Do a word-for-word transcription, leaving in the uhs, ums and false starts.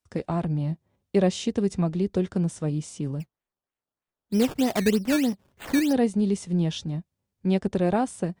армии и рассчитывать могли только на свои силы. Местные аборигены сильно разнились внешне. Некоторые расы